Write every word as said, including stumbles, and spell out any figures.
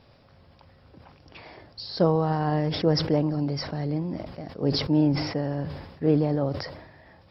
So uh, he was playing on this violin, uh, which means uh, really a lot